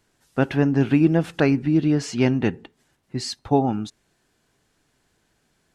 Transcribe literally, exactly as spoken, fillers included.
But when the reign of Tiberius ended, his poems